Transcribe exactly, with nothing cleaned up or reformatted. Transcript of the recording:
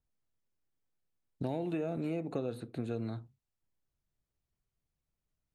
Ne oldu ya? Niye bu kadar sıktın canına?